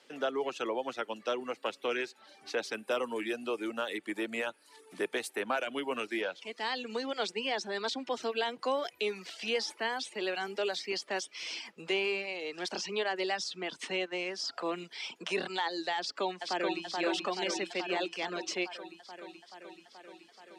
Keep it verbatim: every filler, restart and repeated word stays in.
Luego se lo vamos a contar. Unos pastores se asentaron huyendo de una epidemia de peste. Mara, muy buenos días. ¿Qué tal? Muy buenos días. Además, un Pozo Blanco en fiestas, celebrando las fiestas de Nuestra Señora de las Mercedes, con guirnaldas, con farolillos, con ese ferial que anoche...